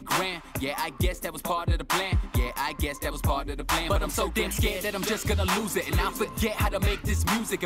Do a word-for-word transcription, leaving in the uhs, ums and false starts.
grand. Yeah, I guess that was part of the plan. Yeah, I guess that was part of the plan. But I'm so damn scared that I'm just gonna lose it, and I'll forget how to make this music.